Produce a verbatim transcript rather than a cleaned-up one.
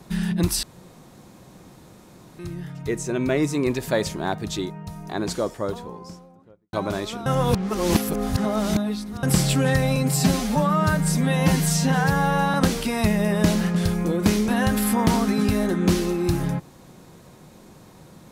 And it's an amazing interface from Apogee, and it's got Pro Tools. Combination.